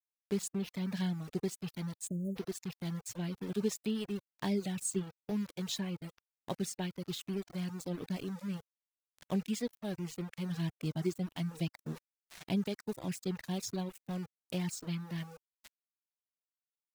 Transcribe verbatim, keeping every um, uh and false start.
Du bist nicht dein Drama, du bist nicht deine Zahlen, du bist nicht deine Zweifel, du bist die, die all das sieht und entscheidet, ob es weiter gespielt werden soll oder eben nicht. Und diese Folgen sind kein Ratgeber, die sind ein Weckruf. Ein Weckruf aus dem Kreislauf von erst wenn dann.